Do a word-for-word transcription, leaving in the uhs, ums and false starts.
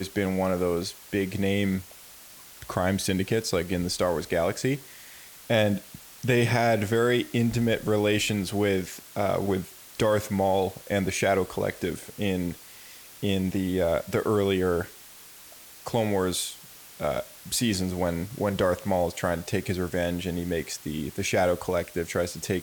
It's been one of those big name crime syndicates like in the Star Wars galaxy, and they had very intimate relations with uh, with Darth Maul and the Shadow Collective in in the uh, the earlier Clone Wars uh, seasons when when Darth Maul is trying to take his revenge, and he makes the the Shadow Collective tries to take